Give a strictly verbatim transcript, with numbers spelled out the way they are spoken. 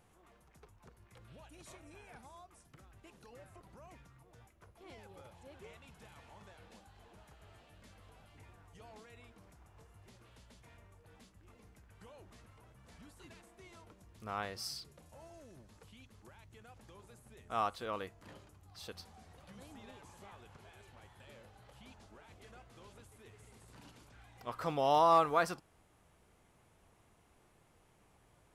What? Dish it here, Holmes. They're going for broke. Can Never you dig it? Any doubt on that one. Y'all ready? Go. You see that steal? Nice. Oh, keep racking up those assists. Ah, too early. Shit. You see that solid pass right there? Keep racking up those assists. Oh, come on. Why is it